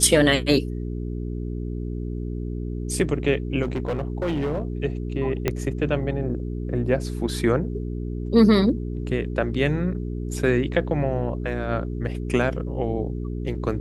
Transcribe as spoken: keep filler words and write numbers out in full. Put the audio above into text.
ahí. Sí, porque lo que conozco yo es que existe también el, el jazz fusión, Uh-huh. que también se dedica como a mezclar o encontrar